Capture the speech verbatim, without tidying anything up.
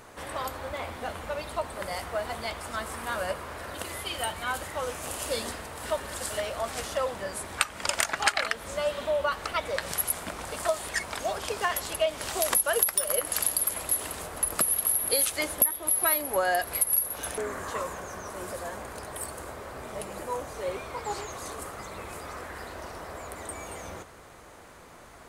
Part of the neck, that's the very top of the neck where her neck's nice and narrow. You can see that now the collar's sitting comfortably on her shoulders. The collar is the name of all that padding, because what she's actually going to pull the boat with is this metal framework. All the children can see her then. Maybe you can all see.